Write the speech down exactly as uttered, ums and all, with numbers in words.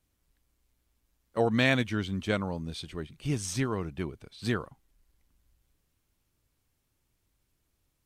or managers in general in this situation. He has zero to do with this. Zero.